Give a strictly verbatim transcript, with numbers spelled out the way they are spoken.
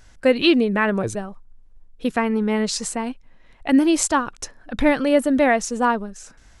"Good evening, mademoiselle," he finally managed to say, and then he stopped, apparently as embarrassed as I was.